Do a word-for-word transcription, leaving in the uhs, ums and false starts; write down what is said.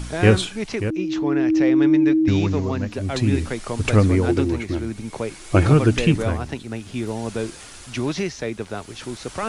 Um, yes. We take yep. each one at a time. I mean, the, the Eva ones are really quite complex. One. I don't think it's really been quite I heard the very well. I think you might hear all about Josie's side of that, which will surprise